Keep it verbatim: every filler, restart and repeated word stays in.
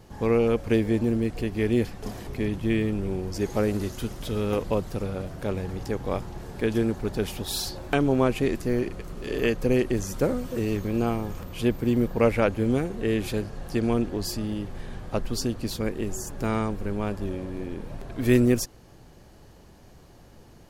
pour prévenir mais que guérir, que Dieu nous épargne de toute autre calamité, quoi. Que Dieu nous protège tous. À un moment, j'ai été très hésitant et maintenant, j'ai pris mon courage à deux mains et je demande aussi à tous ceux qui sont hésitants vraiment de venir.